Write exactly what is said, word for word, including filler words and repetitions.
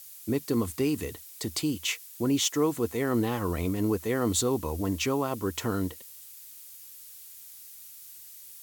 Miktam of David, to teach, when he strove with Aram Naharaim and with Aram Zobah when Joab returned.